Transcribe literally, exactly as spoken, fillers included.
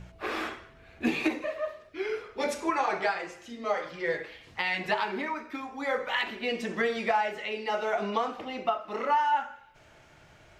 What's going on, guys? T-Mart here, and I'm here with Coop. We are back again to bring you guys another monthly but brah